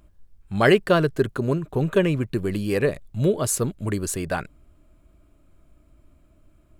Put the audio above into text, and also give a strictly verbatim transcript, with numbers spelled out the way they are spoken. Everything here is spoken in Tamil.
மழைக்காலத்திற்கு முன் கொங்கனை விட்டு வெளியேற முஅஸ்ஸம் முடிவு செய்தான்.